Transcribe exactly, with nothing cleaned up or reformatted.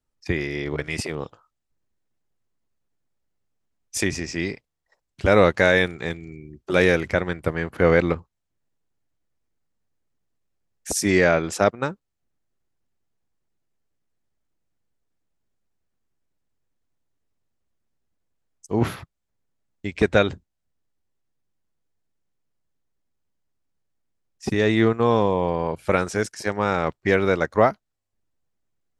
Sí, buenísimo. Sí, sí, sí. Claro, acá en, en Playa del Carmen también fui a verlo. Sí, al Sabna. Uf, ¿y qué tal? Sí, hay uno francés que se llama Pierre Delacroix.